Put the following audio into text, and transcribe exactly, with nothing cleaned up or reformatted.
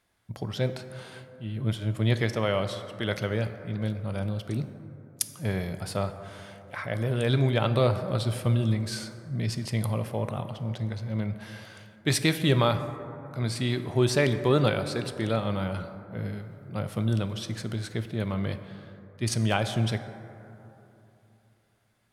producent. I Odense Symfoniorkester, hvor jeg også spiller klaver indimellem, når der er noget at spille. Øh, og så ja, har jeg lavet alle mulige andre, også formidlingsmæssige ting, og holder foredrag og sådan nogle ting. Så jeg beskæftiger mig, kan man sige, hovedsageligt, både når jeg selv spiller, og når jeg, øh, når jeg formidler musik, så beskæftiger jeg mig med det, som jeg synes er